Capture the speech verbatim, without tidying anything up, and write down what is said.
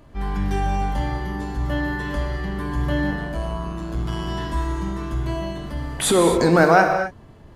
So in my last